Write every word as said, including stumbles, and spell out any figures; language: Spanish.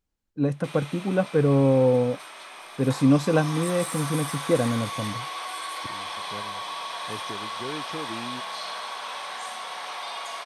la- estas partículas, pero, pero si no se las mide es como si no existieran en el fondo. Sí, sí, claro. Este, de- yo de hecho vi